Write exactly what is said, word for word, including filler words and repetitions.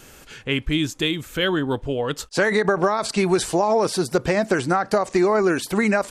A P's Dave Ferry reports. Sergei Bobrovsky was flawless as the Panthers knocked off the Oilers three nothing.